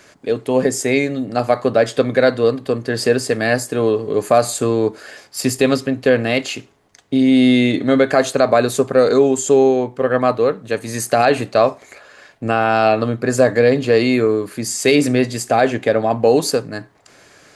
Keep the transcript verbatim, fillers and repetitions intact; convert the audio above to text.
Eu tô recém na faculdade, tô me graduando, tô no terceiro semestre, eu, eu faço sistemas para internet e o meu mercado de trabalho, eu sou, pro- eu sou programador, já fiz estágio e tal, na, numa empresa grande aí, eu fiz seis meses de estágio, que era uma bolsa, né?